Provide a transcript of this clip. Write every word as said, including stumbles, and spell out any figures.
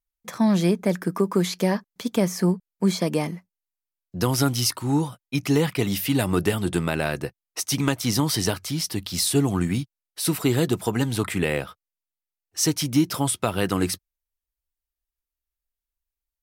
étrangers tels que Kokoschka, Picasso ou Chagall. Dans un discours, Hitler qualifie l'art moderne de malade, stigmatisant ces artistes qui, selon lui, souffriraient de problèmes oculaires. Cette idée transparaît dans l'exposition.